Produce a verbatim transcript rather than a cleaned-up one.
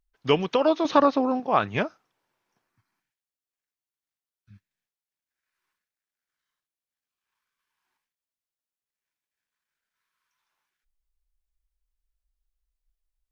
너무 떨어져 살아서 그런 거 아니야?